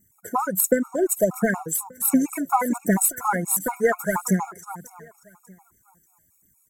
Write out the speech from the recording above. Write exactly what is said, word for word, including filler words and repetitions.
Cards from Ultra Pros, so you can find the best cards for your project.